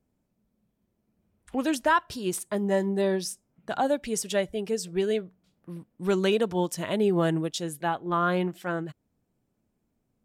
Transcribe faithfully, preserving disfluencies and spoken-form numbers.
well, there's that piece. And then there's the other piece, which I think is really r- relatable to anyone, which is that line from